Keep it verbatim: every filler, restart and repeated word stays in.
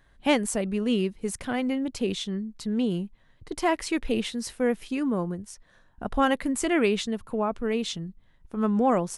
Hence, I believe, his kind invitation to me to tax your patience for a few moments upon a consideration of cooperation from a moral